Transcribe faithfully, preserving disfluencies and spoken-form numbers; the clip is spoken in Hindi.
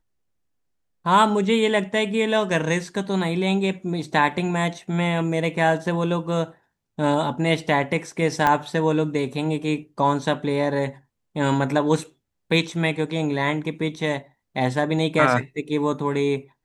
हाँ, मुझे ये लगता है कि ये लोग रिस्क तो नहीं लेंगे स्टार्टिंग मैच में। मेरे ख्याल से वो लोग अ, अपने स्टैटिक्स के हिसाब से वो लोग देखेंगे कि कौन सा प्लेयर है अ, मतलब उस पिच में, क्योंकि इंग्लैंड की पिच है। ऐसा भी नहीं कह हाँ सकते कि वो थोड़ी